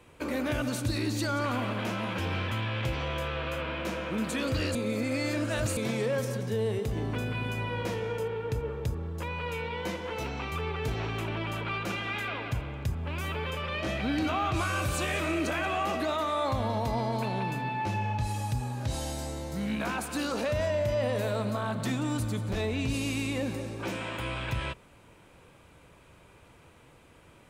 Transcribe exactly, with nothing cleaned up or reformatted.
Looking at the station until this year, that's yesterday. And all my savings have all gone, and I still have my dues to pay.